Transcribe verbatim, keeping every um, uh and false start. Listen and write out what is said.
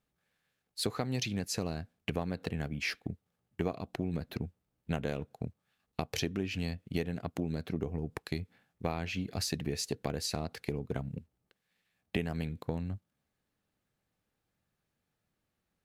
Socha měří necelé dva metry na výšku, dva a půl metru na délku a přibližně jeden a půl metru do hloubky, váží asi dvě stě padesát kilogramů. Dynaminkon